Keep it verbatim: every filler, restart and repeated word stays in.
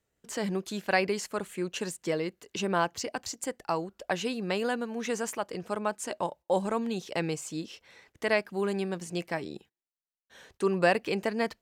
Chce hnutí Fridays for Future sdělit, že má třicet tři aut a že jí mailem může zaslat informace o ohromných emisích, které kvůli nim vznikají. Thunberg internet